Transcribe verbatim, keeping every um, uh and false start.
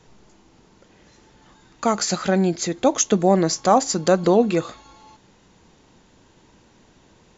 как сохранить цветок чтобы он остался до долгих